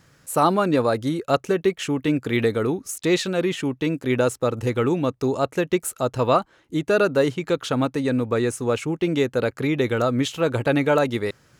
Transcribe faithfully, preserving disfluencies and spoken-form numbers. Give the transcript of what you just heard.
ಸಾಮಾನ್ಯವಾಗಿ athletic shooting ಕ್ರೀಡೆಗಳು, stationery shooting ಕ್ರೀಡಾಸ್ಪರ್ಧೆಗಳು ಮತ್ತು ಅಥ್ಲೆಟಿಕ್ಸ್ ಅಥವಾ ಇತರ ದೈಹಿಕ ಕ್ಷಮತೆಯನ್ನು ಬಯಸುವ ಶೂಟಿಂಗೇತರ ಕ್ರೀಡೆಗಳ ಮಿಶ್ರ ಘಟನೆಗಳಾಗಿವೆ.